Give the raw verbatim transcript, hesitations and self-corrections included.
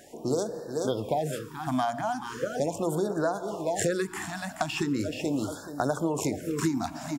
למרכז המעגל, ואנחנו עוברים לחלק השני. אנחנו הולכים פרימה.